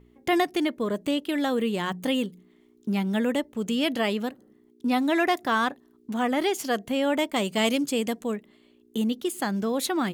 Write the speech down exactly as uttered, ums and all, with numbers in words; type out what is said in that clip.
പട്ടണത്തിന് പുറത്തേക്കുള്ള ഒരു യാത്രയിൽ ഞങ്ങളുടെ പുതിയ ഡ്രൈവർ ഞങ്ങളുടെ കാർ വളരെ ശ്രദ്ധയോടെ കൈകാര്യം ചെയ്തപ്പോൾ എനിക്ക് സന്തോഷമായി.